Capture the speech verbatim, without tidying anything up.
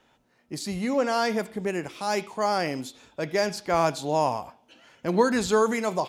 You see, you and I have committed high crimes against God's law, and we're deserving of the